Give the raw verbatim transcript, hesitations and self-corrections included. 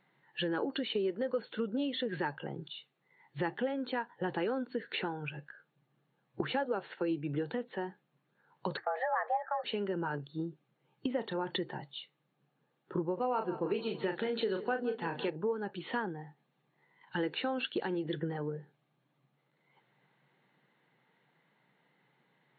że nauczy się jednego z trudniejszych zaklęć, zaklęcia latających książek. Usiadła w swojej bibliotece, otworzyła wielką księgę magii i zaczęła czytać. Próbowała wypowiedzieć zaklęcie dokładnie tak, jak było napisane, ale książki ani drgnęły.